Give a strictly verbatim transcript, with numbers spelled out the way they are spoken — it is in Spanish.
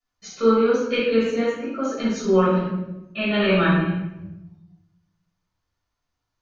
Estudios eclesiásticos en su orden, en Alemania.